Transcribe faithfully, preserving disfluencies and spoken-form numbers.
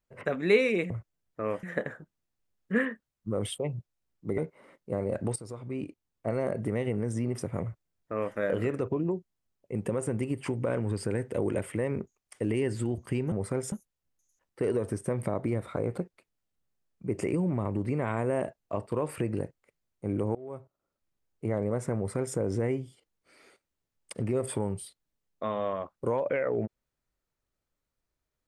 طب ليه؟ اه. ما مش فاهم بجد. يعني بص يا صاحبي، انا دماغ الناس دي نفسي افهمها. اه فعلا. غير ده كله، انت مثلا تيجي تشوف بقى المسلسلات او الافلام اللي هي ذو قيمه، مسلسل تقدر تستنفع بيها في حياتك، بتلاقيهم معدودين على اطراف رجلك. اللي هو يعني مثلا مسلسل زي جيم اوف ثرونز، اه. رائع